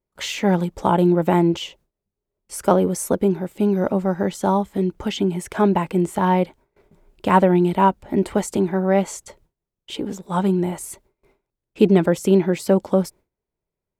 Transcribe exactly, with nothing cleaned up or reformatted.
surely plotting revenge. Scully was slipping her finger over herself and pushing his cum back inside, gathering it up and twisting her wrist. She was loving this. He'd never seen her so close.